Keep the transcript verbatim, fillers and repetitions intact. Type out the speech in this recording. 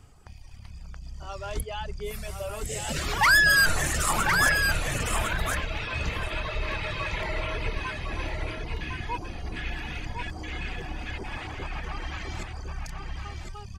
हाँ भाई यार गेम में करो यार।